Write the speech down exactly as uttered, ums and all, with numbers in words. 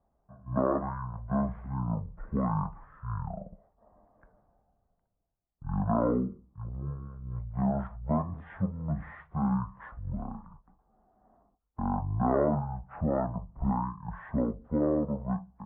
not even visiting a place here. You know, there's been some mistakes made, and now you're trying to paint yourself out of it